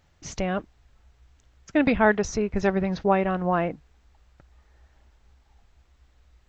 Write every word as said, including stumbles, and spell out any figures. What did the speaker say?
stamp. It's going to be hard to see because everything's white on white.